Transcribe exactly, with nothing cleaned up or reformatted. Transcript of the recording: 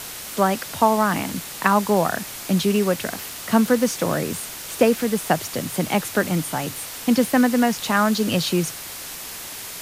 like Paul Ryan, Al Gore, and Judy Woodruff come for the stories, stay for the substance and expert insights into some of the most challenging issues